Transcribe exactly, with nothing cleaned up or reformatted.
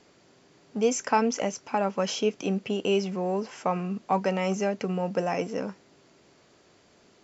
this comes as part of A shift in P A's role from organiser to mobiliser